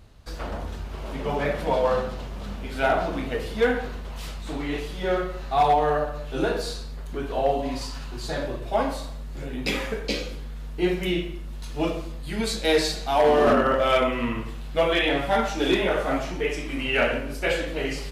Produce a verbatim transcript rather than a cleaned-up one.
We go back to our example we had here. So we had here our ellipse with all these sampled points. If we would use as our um, nonlinear function, a linear function, basically the, uh, in the special case,